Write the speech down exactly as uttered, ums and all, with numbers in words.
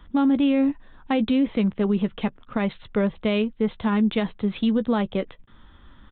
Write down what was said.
Mamma dear, I do think that we have kept Christ's birthday this time just as he would like it.